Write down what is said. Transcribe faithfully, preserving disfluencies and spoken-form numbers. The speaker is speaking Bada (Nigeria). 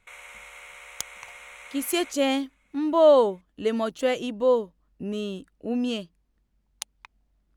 Kisiécɛ mbó lemɔ́cúɛ ibô ni úmié.